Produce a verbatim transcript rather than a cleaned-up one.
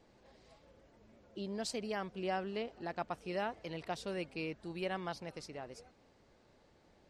y no sería ampliable la capacidad en el caso de que tuvieran más necesidades.